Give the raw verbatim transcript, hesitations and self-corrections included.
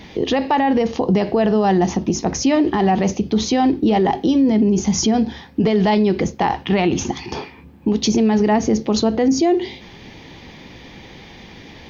reparar de, de acuerdo a la satisfacción, a la restitución y a la indemnización del daño que está realizando. Muchísimas gracias por su atención.